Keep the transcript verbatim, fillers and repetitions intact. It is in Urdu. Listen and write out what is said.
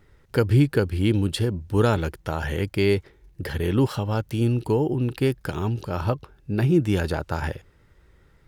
کبھی کبھی مجھے برا لگتا ہے کہ گھریلو خواتین کو ان کے کام کا حق نہیں دیا جاتا ہے۔